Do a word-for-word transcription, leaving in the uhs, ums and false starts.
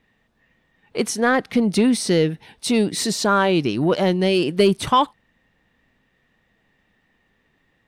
It's not conducive to society. And they, they talk